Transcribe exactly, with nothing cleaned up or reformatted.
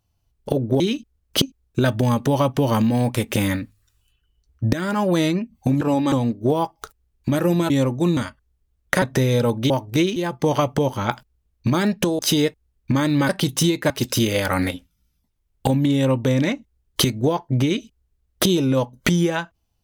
ogwok ki labongo apoka apoka mo keken. Dano weng omyero gwok maromo myero guna ka terogi gwokgi apoka apoka man to cik man ma kitye ka kityeroni. Omyero bene kigwokgi ki lok pia